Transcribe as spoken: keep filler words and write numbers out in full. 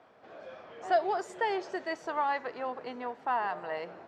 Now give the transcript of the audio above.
So, what stage did this arrive at your in your family?